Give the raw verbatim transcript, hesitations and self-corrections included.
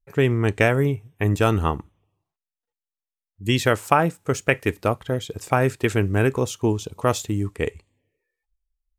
Catherine McGarry and John Hamm. These are five prospective doctors at five different medical schools across the U K.